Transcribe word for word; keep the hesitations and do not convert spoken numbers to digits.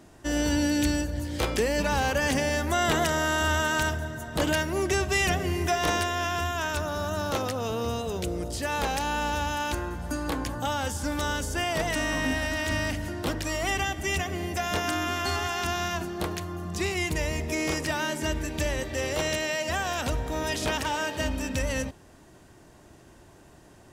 तेरा रहमा रंग बिरंगा ऊंचा आसमां से तेरा तिरंगा जीने की इजाजत दे दे या हुक्म शहादत दे।